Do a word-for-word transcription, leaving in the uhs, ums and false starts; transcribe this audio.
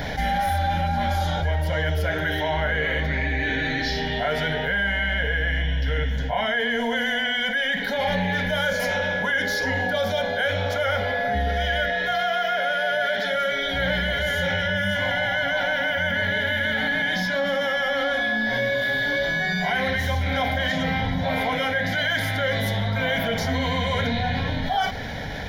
Once I am sacrificed as an angel, I will become that which does not enter the imagination. I will become nothing for non-existence, plays the tune.